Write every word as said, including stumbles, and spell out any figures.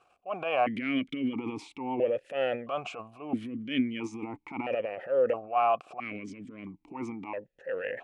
One day I galloped over to the store with a fine bunch of blue verbenias that are cut out of a herd of wild flowers over on Poison Dog Prairie.